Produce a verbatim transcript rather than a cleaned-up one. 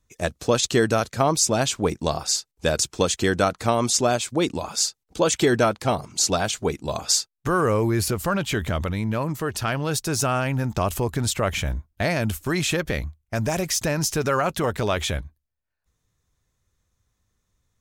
at plushcare.com slash weight loss. That's plushcare.com slash weight loss. plushcare.com slash weight loss. Burrow is a furniture company known for timeless design and thoughtful construction, and free shipping, and that extends to their outdoor collection.